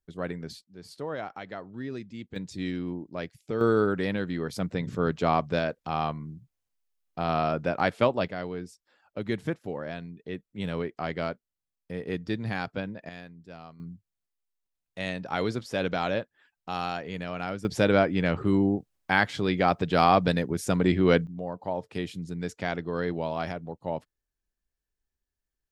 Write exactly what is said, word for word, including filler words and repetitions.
was writing this this story, I, I got really deep into like third interview or something for a job that um uh that I felt like I was a good fit for, and it you know it, I got it, it didn't happen, and um and I was upset about it, uh you know, and I was upset about you know who actually got the job, and it was somebody who had more qualifications in this category while I had more qualifications